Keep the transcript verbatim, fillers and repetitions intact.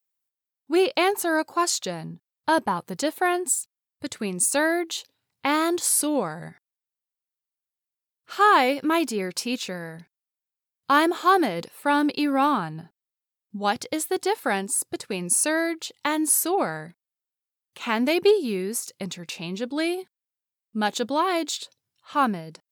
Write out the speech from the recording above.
we answer a question about the difference between surge and soar. Hi, my dear teacher. I'm Hamid from Iran. What is the difference between surge and soar? Can they be used interchangeably? Much obliged, Hamid.